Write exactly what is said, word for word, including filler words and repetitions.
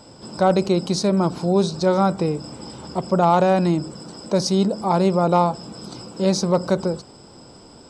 कढ़ के किसी महफूज जगह ते अपड़ा रहे ने। तहसील आरीवाला इस वक्त